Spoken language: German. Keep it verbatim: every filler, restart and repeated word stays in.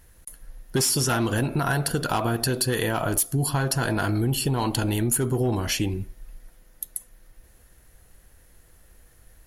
Bis zu seinem Renteneintritt arbeitete er als Buchhalter in einem Münchener Unternehmen für Büromaschinen.